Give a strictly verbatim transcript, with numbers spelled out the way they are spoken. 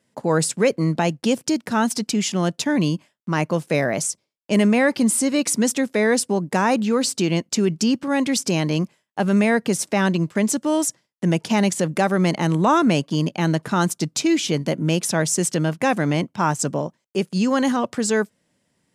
course written by gifted constitutional attorney Michael Farris. In American Civics, Mister Farris will guide your student to a deeper understanding of America's founding principles, the mechanics of government and lawmaking, and the Constitution that makes our system of government possible. If you want to help preserve